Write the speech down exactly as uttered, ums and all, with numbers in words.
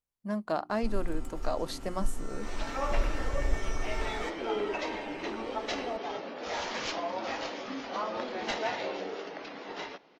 なんかアイドルとか推してます？